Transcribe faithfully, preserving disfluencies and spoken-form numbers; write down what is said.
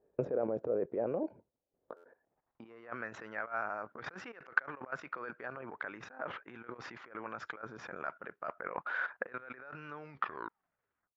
era maestra de piano y ella me enseñaba, pues así, a tocar lo básico del piano y vocalizar. Y luego sí fui a algunas clases en la prepa, pero en realidad nunca